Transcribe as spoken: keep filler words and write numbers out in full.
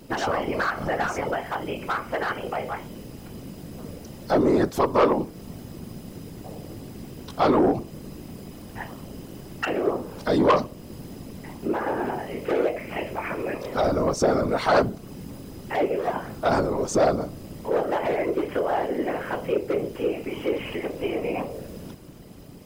ندعو الإمام سلامي الله يخليك مع السلامة باي باي. أمين اتفضلوا. ألو. ألو. أيوة. ما ازيك سيد محمد؟ أهلا وسهلا رحاب. أيوة. أهلا وسهلا. والله عندي سؤال خطيب بنتي بشيش لبناني.